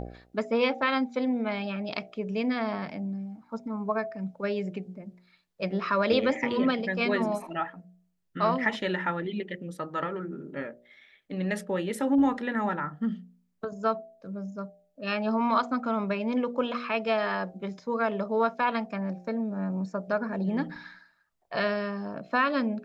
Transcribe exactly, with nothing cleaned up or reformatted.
بس هي فعلا فيلم يعني أكد لنا إن حسني مبارك كان كويس جدا. اللي حواليه إيه، بس هما حقيقة اللي كان كويس كانوا. بصراحة. مم، اه الحاشية اللي حواليه اللي كانت مصدرة له ال- إن الناس كويسة وهم واكلينها ولعة. بالظبط بالظبط. يعني هم اصلا كانوا مبينين له كل حاجة بالصورة اللي هو فعلا كان الفيلم مصدرها لينا. مم. آه فعلا